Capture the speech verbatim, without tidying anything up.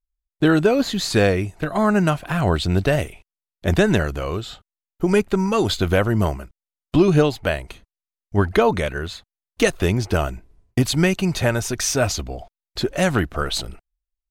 There are those who say there aren't enough hours in the day, and then there are those who make the most of every moment. Blue Hills Bank, where go-getters get things done. It's making tennis accessible to every person.